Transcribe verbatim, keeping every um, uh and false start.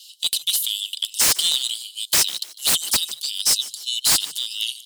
It can be found on the Skeletor website. Highlights on the past include Sunday